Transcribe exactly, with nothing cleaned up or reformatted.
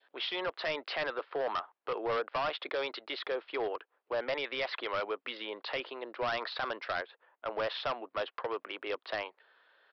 We soon obtained ten of the former, but were advised to go into Disco Fjord, where many of the Eskimo were busy in taking and drying salmon trout, and where some would most probably be obtained.